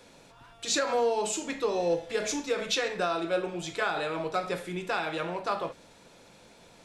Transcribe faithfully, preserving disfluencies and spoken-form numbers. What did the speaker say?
Ci siamo subito piaciuti a vicenda a livello musicale, avevamo tante affinità e abbiamo notato